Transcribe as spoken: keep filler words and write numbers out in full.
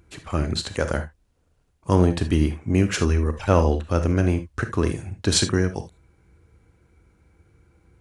porcupines together, only to be mutually repelled by the many prickly and disagreeable.